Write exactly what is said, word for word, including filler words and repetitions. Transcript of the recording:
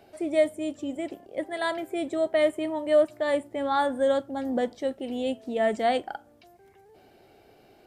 जैसी चीज़ें थी। इस नीलामी से जो पैसे होंगे उसका इस्तेमाल ज़रूरतमंद बच्चों के लिए किया जाएगा।